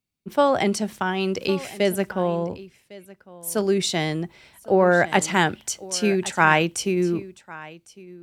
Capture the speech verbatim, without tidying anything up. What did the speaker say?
and to find a physical, a physical solution, solution or attempt or to attempt try to, to try to